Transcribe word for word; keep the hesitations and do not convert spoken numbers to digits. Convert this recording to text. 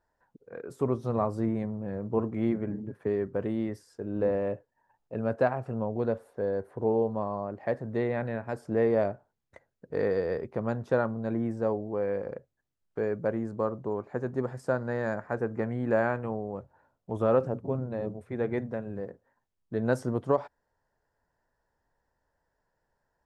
سور العظيم، برج ايفل في باريس، ال- المتاحف الموجودة في في روما، الحتت دي يعني أنا حاسس إن هي آه، كمان شارع موناليزا وفي باريس برضو. الحتت دي بحسها إن هي حتت جميلة يعني، و- وزيارتها هتكون مفيدة جدا ل- للناس اللي بتروح.